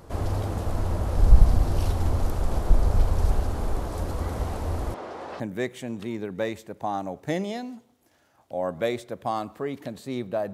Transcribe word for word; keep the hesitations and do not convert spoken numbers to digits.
Convictions either based upon opinion or based upon preconceived ideas.